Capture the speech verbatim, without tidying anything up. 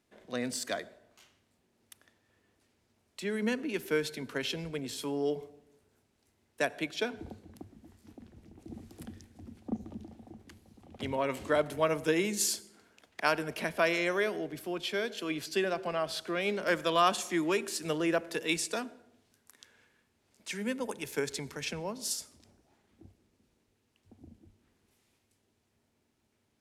landscape. Do you remember your first impression when you saw that picture? You might have grabbed one of these out in the cafe area or before church, or you've seen it up on our screen over the last few weeks in the lead up to Easter. Do you remember what your first impression was?